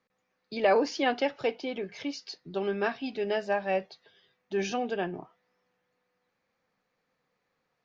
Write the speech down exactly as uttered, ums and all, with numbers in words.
Il a aussi interprété le Christ dans le Marie de Nazareth de Jean Delannoy.